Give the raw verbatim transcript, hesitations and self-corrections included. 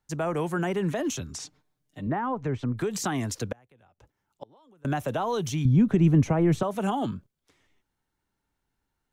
It's about overnight inventions. And now there's some good science to back it up, along with a methodology you could even try yourself at home.